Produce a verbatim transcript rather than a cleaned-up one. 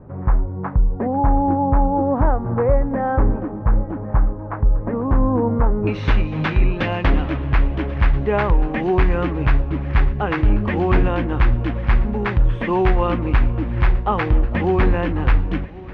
uhambe nami ungangishilana dawo yami ayikholana buso wami awukholana